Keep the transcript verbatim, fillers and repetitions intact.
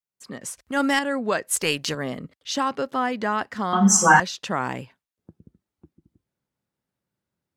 business, no matter what stage you're in. Shopify dot com slash try.